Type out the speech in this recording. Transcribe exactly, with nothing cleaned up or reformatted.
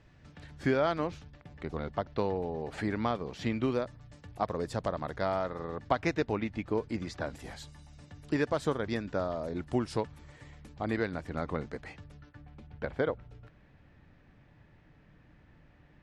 Ciudadanos, que con el pacto firmado, sin duda, aprovecha para marcar paquete político y distancias. Y de paso revienta el pulso a nivel nacional con el P P. Tercero.